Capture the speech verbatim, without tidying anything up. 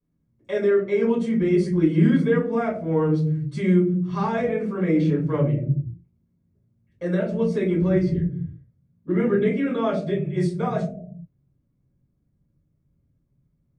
And they're able to basically use their platforms to hide information from you. And that's what's taking place here. Remember, Nicki Minaj didn't, it's not like